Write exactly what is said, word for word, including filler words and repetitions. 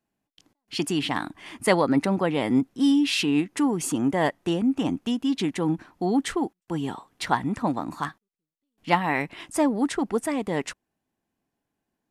实际上，在我们中国人衣食住行的点点滴滴之中，无处不有传统文化。然而，在无处不在的